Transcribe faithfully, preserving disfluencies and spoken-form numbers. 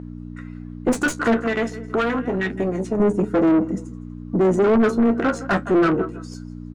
Estos cráteres pueden tener dimensiones diferentes, desde unos metros a kilómetros.